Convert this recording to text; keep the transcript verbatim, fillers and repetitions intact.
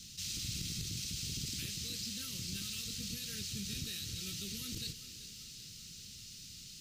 I'd let you know, not all the competitors can do that. And of the ones that